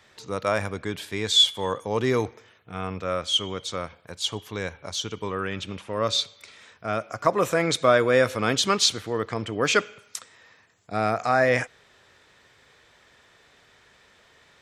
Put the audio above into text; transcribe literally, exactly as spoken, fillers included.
that I have a good face for audio, and uh, so it's, a, it's hopefully a, a suitable arrangement for us. Uh, a couple of things by way of announcements before we come to worship. Uh, I